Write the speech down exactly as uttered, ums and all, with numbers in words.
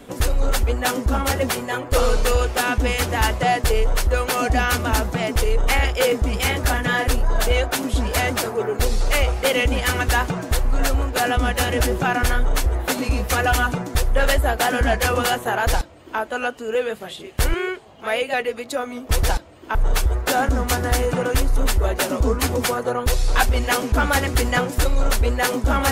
Binang kamale binang toto tapeta tete dongo dama fete eh eh bien canari de kushi en togulu eh dere ni angata gulu mungala madare be farana ligi falanga dobe sagalo la dobe sarata atola ture be fashi mm maiga de bichomi ta Tarno mana edoro Yusuf bajaro olu ko fodoro abinang kamale binang sunguru binang kamale